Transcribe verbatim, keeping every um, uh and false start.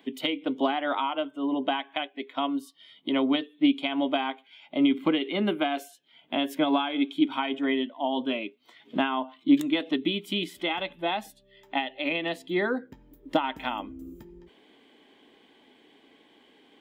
You take the bladder out of the little backpack that comes, you know, with the CamelBak, and you put it in the vest, and it's going to allow you to keep hydrated all day. Now, you can get the B T Static Vest at A N S gear dot com.